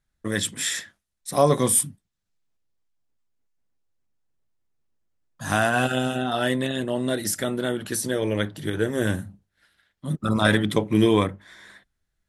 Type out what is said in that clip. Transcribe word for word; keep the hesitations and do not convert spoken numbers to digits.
Norveç'miş. Sağlık olsun. Ha, aynen onlar İskandinav ülkesine olarak giriyor değil mi? Onların ayrı bir topluluğu var.